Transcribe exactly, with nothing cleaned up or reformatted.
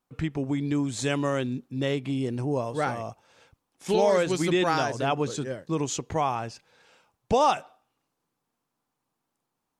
people we knew, Zimmer and Nagy and who else? Right. Uh, Flores, Flores we didn't know. That was a yeah. little surprise. But